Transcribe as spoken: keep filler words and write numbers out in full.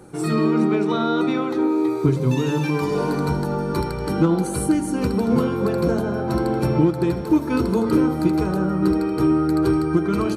Dos meus lábios, pois do amor não sei se vou aguentar o tempo que vou cá ficar, porque nós